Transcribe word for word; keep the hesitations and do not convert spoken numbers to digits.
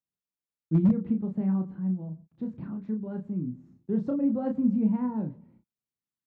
We hear people say all the time, well, just count your blessings. There's so many blessings you have.